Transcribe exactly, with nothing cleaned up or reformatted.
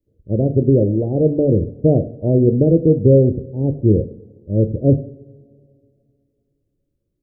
Now, that could be a lot of money, but are your medical bills accurate? Uh,